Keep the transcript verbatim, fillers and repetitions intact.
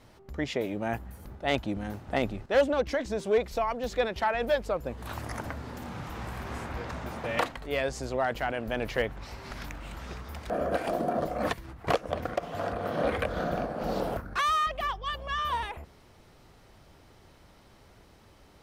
Appreciate you, man. Thank you, man. Thank you. There's no tricks this week, so I'm just gonna try to invent something. Yeah, this is where I try to invent a trick.